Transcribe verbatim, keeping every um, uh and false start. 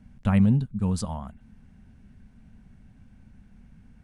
Diamond goes on.